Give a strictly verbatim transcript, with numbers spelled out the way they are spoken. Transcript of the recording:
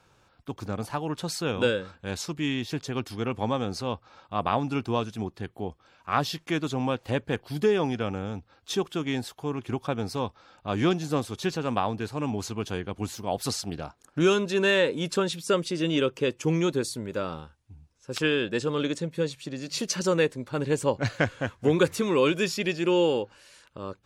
또 그날은 사고를 쳤어요. 네. 예, 수비 실책을 두 개를 범하면서 아, 마운드를 도와주지 못했고 아쉽게도 정말 대패 구 대 영이라는 치욕적인 스코어를 기록하면서 아, 류현진 선수 칠 차전 마운드에 서는 모습을 저희가 볼 수가 없었습니다. 류현진의 이천십삼 시즌이 이렇게 종료됐습니다. 사실 내셔널리그 챔피언십 시리즈 칠 차전에 등판을 해서 뭔가 팀을 월드 시리즈로 어,